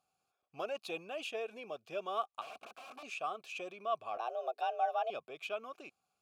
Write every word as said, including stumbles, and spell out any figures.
મને ચેન્નઈ શહેરની મધ્યમાં આ પ્રકારની શાંત શેરીમાં ભાડાનું મકાન મળવાની અપેક્ષા નહોતી.